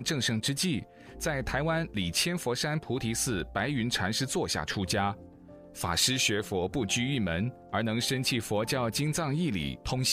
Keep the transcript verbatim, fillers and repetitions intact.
正盛之际，在台湾里千佛山菩提寺白云禅师座下出家。法师学佛不拘一门，而能深契佛教经藏义理，通